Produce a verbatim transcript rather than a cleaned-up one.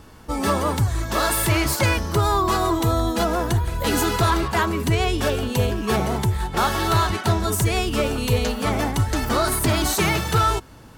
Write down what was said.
Você chegou, fez o corre pra me ver, yeah, yeah, yeah. Love, love com você, yeah, yeah, yeah. Você chegou.